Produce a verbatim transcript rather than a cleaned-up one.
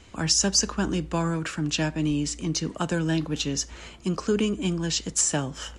are subsequently borrowed from Japanese into other languages, including English itself.